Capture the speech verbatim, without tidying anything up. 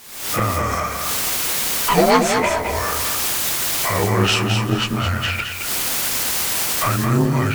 Cornflower. How I saw this matched. I knew I